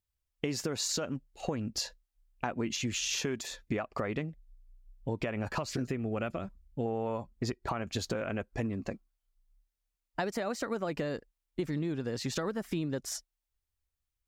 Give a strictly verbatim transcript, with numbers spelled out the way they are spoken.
is there a certain point at which you should be upgrading or getting a custom theme or whatever? Or is it kind of just a, an opinion thing? I would say I would start with like a, if you're new to this, you start with a theme that's